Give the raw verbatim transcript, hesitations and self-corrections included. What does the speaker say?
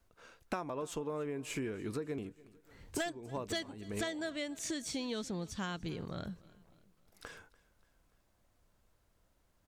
大麻都抽到那边去了，有在跟你吃文化的吗？也没有。在那边刺青有什么差别吗？